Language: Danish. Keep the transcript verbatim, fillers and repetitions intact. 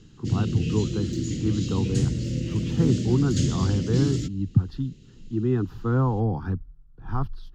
på Bredpunkt Blå Statspolitik. Det vil dog være totalt underligt at have været i et parti i mere end fyrre år, have haft